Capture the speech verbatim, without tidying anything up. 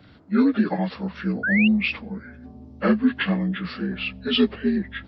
You're the author of your own story. Every challenge you face is a page